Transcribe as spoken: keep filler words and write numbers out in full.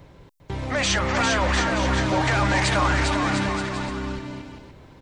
Mission failed. We'll get them next time.